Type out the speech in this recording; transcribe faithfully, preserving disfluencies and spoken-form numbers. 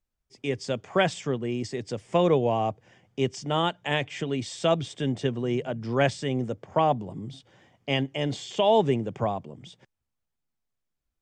It's a press release, it's a photo op, it's not actually substantively addressing the problems and, and solving the problems.